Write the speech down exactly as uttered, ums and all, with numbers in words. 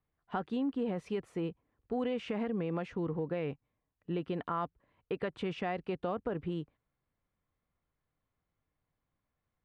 حکیم کی حیثیت سے پورے شہر میں مشہور ہو گئے، لیکن آپ ایک اچھے شاعر کے طور پر بھی